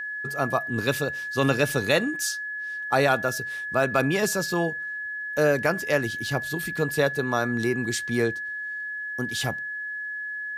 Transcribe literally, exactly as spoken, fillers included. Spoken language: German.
einfach ein Refer- so eine Referenz. Ah ja, das, weil bei mir ist das so, äh, ganz ehrlich, ich habe so viele Konzerte in meinem Leben gespielt und ich habe